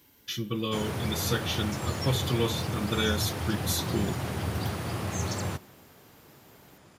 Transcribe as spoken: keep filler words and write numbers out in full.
Below in the section Apostolos Andreas Greek School.